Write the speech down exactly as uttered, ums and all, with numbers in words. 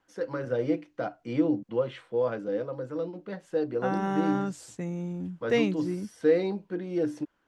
Cê- Mas aí é que tá. Eu dou as forras a ela, mas ela não percebe, ela nem vê Ah, isso. sim. Mas eu tô Entendi. sempre assim.